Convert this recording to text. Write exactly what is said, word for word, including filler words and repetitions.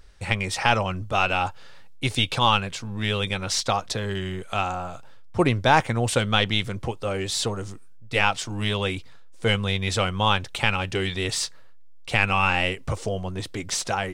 hang his hat on, but uh, if he can't, it's really going to start to uh, put him back, and also maybe even put those sort of doubts really firmly in his own mind. Can I do this? Can I perform on this big stage?